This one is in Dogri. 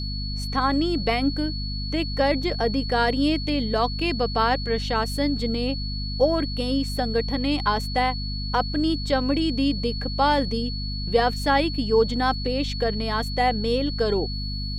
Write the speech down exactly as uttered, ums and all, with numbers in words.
स्थानी बैंक ते कर्ज अधिकारियें ते लौह्के बपार प्रशासन जनेह् होर केई संगठनें आस्तै अपनी चमड़ी दी दिक्ख भाल दी व्यावसायिक योजना पेश करने आस्तै मेल करो।